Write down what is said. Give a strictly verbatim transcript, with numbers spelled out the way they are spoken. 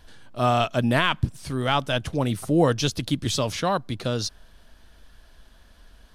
uh, a nap throughout that twenty-four just to keep yourself sharp, because